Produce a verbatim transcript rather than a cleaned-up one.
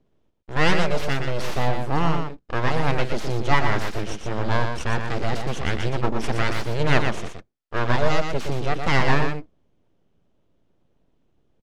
و نویسنده سوم آقای حامد فسینجان هستش که حالا شاید خیلی اسمش عجیبه با گوش مصنوعی نباشه. آقای فسینجان که الان